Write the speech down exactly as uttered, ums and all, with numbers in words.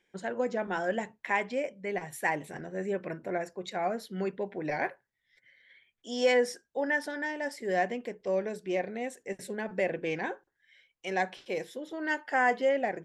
Tenemos algo llamado la calle de la salsa, no sé si de pronto lo has escuchado, es muy popular y es una zona de la ciudad en que todos los viernes es una verbena en la que eso es una calle